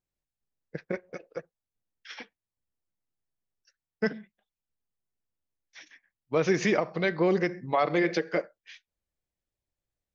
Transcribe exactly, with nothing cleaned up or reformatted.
बस इसी अपने गोल के मारने के चक्कर